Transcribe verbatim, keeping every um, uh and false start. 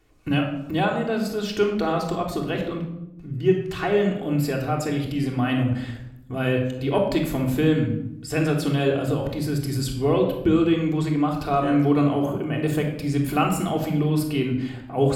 Ja, ja, ne, das das stimmt, da hast du absolut recht und wir teilen uns ja tatsächlich diese Meinung, weil die Optik vom Film sensationell, also auch dieses, dieses Worldbuilding, wo sie gemacht haben, ja. wo dann auch im Endeffekt diese Pflanzen auf ihn losgehen, auch